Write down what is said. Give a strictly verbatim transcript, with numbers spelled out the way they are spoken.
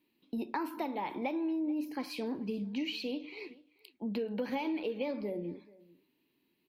Il installa l'administration des duchés de Brême et Verden.